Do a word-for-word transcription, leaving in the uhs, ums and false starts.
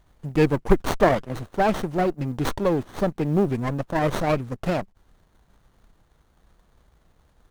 He gave a quick start as a flash of lightning disclosed something moving on the far side of the camp.